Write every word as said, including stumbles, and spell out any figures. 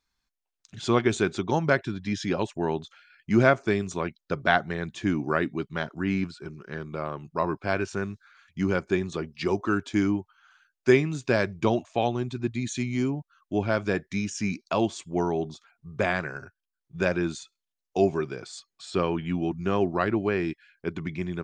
So like I said, so going back to the D C Elseworlds, you have things like the Batman two, right, with Matt Reeves and and um, Robert Pattinson. You have things like Joker two. Things that don't fall into the D C U will have that D C Elseworlds banner that is over this. So you will know right away at the beginning of